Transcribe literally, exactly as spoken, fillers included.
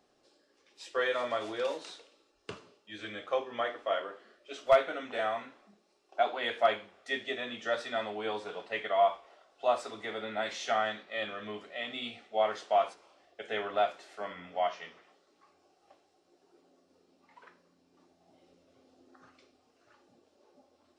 spray it on my wheels using the Cobra microfiber, just wiping them down. That way if I did get any dressing on the wheels, it'll take it off. Plus it'll give it a nice shine and remove any water spots if they were left from washing.